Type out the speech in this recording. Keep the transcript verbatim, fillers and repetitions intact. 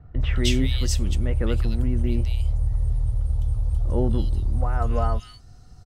the trees, trees which, which make it look really old, wild, wild.